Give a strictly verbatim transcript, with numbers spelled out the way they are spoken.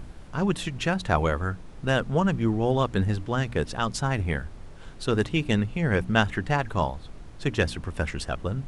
I would suggest, however, that one of you roll up in his blankets outside here, so that he can hear if Master Tad calls, suggested Professor Zeppelin.